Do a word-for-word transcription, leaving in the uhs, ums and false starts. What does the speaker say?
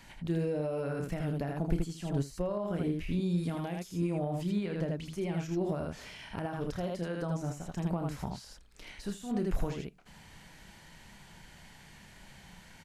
de euh, faire de la compétition de sport, et puis il y en a qui ont envie d'habiter un jour euh, à la retraite dans un certain coin de France. Ce sont des projets.